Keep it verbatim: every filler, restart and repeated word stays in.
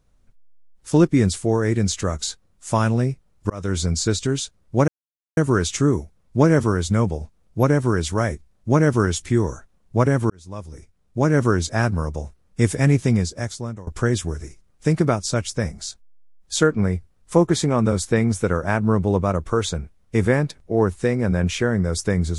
Philippians four eight instructs, finally, brothers and sisters, whatever is true, whatever is noble, whatever is right, whatever is pure, whatever is lovely, whatever is admirable, if anything is excellent or praiseworthy, think about such things. Certainly, focusing on those things that are admirable about a person, event, or thing and then sharing those things is